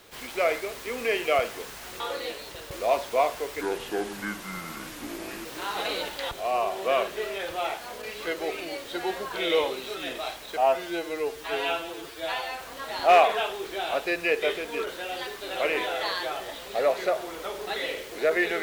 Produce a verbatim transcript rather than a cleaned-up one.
Chi laico? E uno è laico. La sbacco che la Ah, va. C'est beaucoup, c'est beaucoup plus long ici. C'est ah. plus développé. Ah, attendez, attendez. Allez. Alors ça, vous avez une